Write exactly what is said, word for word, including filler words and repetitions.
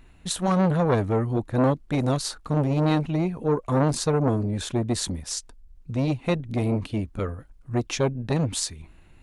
is one, however, who cannot be thus conveniently or unceremoniously dismissed: the head gamekeeper, Richard Dempsey.